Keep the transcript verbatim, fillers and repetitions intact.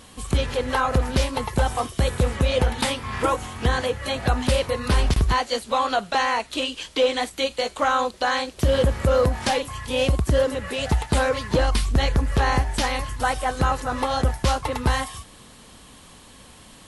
Sticking all them lemons up, I'm faking with a link broke. Now they think I'm heavy, man. I just wanna buy a key, then I stick that crown thing to the food face. Give it to me, bitch. Hurry up, smack them five times like I lost my motherfucking mind.